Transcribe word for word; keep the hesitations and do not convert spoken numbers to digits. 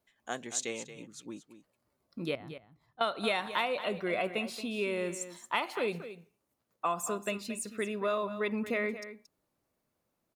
understand he was weak. Yeah. Oh, yeah, I agree. I think she is. I actually also think she's a pretty well written character.